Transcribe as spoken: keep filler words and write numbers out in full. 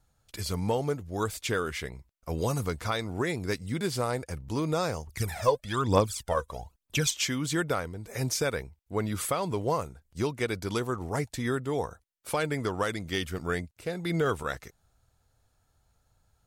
is a moment worth cherishing. A one-of-a-kind ring that you design at Blue Nile can help your love sparkle. Just choose your diamond and setting. When you've found the one, you'll get it delivered right to your door. Finding the right engagement ring can be nerve-wracking.